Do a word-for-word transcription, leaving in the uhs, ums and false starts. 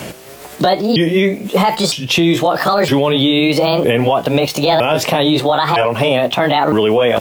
But you, you have to choose what colors you want to use and, and what to mix together. I just kind of used what I had on hand. It turned out really well.